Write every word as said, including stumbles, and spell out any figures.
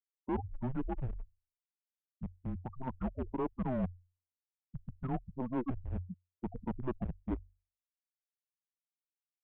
Oh, oye, bueno, este, porque me la quiero comprar, pero quiero que salga de la compraste la publicidad.